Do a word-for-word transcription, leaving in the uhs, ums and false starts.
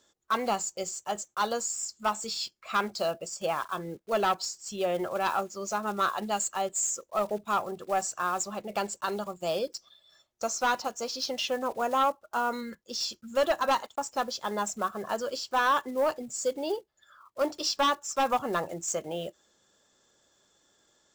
anders ist als alles, was ich kannte bisher an Urlaubszielen oder also, sagen wir mal, anders als Europa und U S A, so halt eine ganz andere Welt. Das war tatsächlich ein schöner Urlaub. Ähm, ich würde aber etwas, glaube ich, anders machen. Also ich war nur in Sydney und ich war zwei Wochen lang in Sydney.